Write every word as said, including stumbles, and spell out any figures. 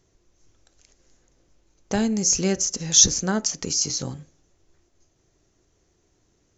тайны следствия шестнадцатый сезон